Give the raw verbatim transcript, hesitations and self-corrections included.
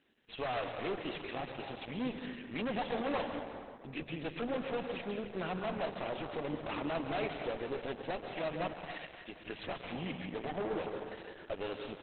Es war wirklich krass, das ist wie, wie eine Woche Urlaub. Diese fünfundvierzig Minuten Hammam-Massage von einem Hammam-Meister, der das seit zwanzig Jahren macht, das war wie, wie eine Woche Urlaub. Also das